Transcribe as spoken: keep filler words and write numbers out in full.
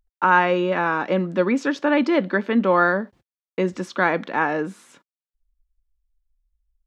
I, uh, in the research that I did, Gryffindor is described as